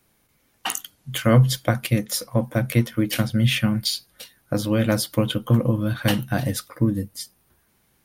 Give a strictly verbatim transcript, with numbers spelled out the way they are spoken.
Dropped packets or packet retransmissions, as well as protocol overhead, are excluded.